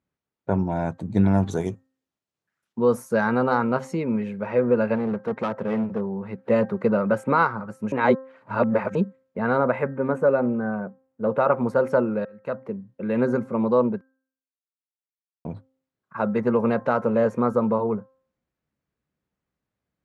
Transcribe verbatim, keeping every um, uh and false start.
طب ما تدينا نبذة كده. بص يعني انا عن نفسي مش بحب الاغاني اللي بتطلع ترند وهتات وكده، بسمعها بس مش عايز حب حبيبي. يعني انا بحب مثلا آه، لو تعرف مسلسل الكابتن اللي نزل في رمضان بت- حبيت الاغنيه بتاعته اللي هي اسمها زنبهولة.